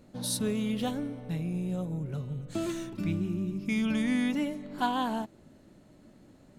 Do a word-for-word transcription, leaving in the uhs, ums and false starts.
虽然没有浓碧绿的海。